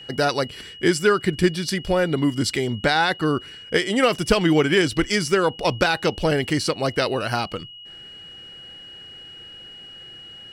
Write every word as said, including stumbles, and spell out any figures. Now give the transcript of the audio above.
like that. Like, is there a contingency plan to move this game back? Or, and you don't have to tell me what it is, but is there a, a backup plan in case something like that were to happen?